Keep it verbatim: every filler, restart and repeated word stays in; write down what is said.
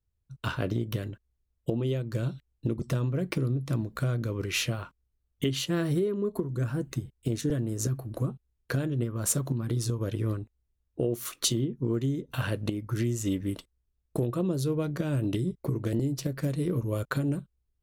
ahari igana. Omuyaga nigutambura kilomita mukaaga buri shaaha. Eshaaha emwe kuruga hati enjura neeza kugwa kandi neebaasa kumara izooba ryona. Obufuki buri aha degrees ibiri. Konka amazooba agandi kuruga nyenkya kare orwakana